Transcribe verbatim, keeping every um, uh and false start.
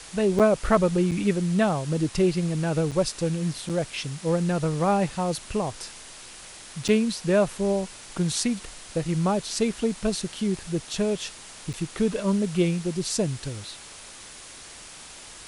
They were probably even now meditating another Western insurrection or another Rye House plot. James therefore conceived that he might safely persecute the Church if he could only gain the dissenters.